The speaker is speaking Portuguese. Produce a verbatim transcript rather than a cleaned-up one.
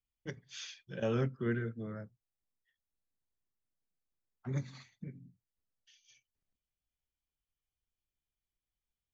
É loucura, pô.